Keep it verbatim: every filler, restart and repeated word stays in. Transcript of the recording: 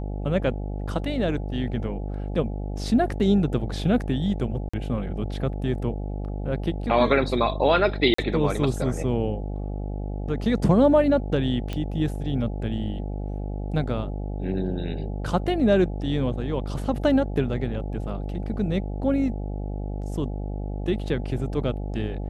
まあ、なんか糧になるって言うけど、でもしなくていいんだったら僕しなくていいと思ってる人なのよ、どっちかっていうと。だから結局、あ、わかります。まあ、追わなくていいけどもありますからね。そうそうそう。だから結局トラウマになったり、ピーティーエスディー になったり、なんか、うーん糧になるっていうのはさ、要はかさぶたになってるだけであってさ、結局根っこにそうできちゃう傷とかって、